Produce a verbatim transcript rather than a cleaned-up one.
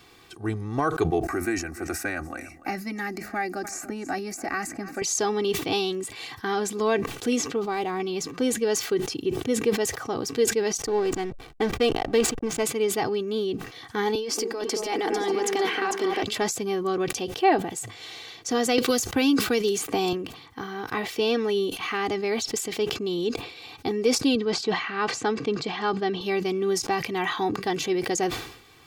remarkable provision for the family. Every night before I go to sleep, I used to ask him for so many things. I was, Lord, please provide our needs. Please give us food to eat. Please give us clothes. Please give us toys and, and think, basic necessities that we need. And I used to go to bed not knowing what's going to happen, but trusting in the Lord would take care of us. So as I was praying for these things, uh, our family had a very specific need, and this need was to have something to help them hear the news back in our home country, because at